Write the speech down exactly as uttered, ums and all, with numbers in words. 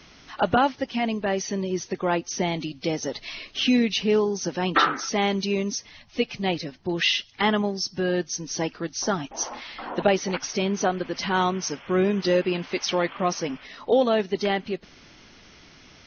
Above the Canning Basin is the Great Sandy Desert, huge hills of ancient sand dunes, thick native bush, animals, birds and sacred sites. The basin extends under the towns of Broome, Derby and Fitzroy Crossing, all over the Dampier